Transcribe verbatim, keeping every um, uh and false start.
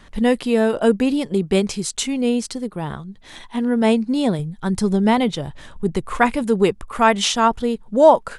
Pinocchio obediently bent his two knees to the ground and remained kneeling until the manager, with the crack of the whip, cried sharply, "Walk!"